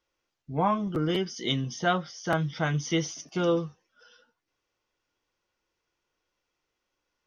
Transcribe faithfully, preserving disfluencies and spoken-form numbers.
Wong lives in South San Francisco.